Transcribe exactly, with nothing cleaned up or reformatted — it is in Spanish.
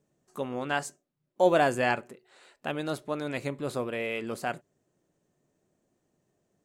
como unas obras de arte. También nos pone un ejemplo sobre los artistas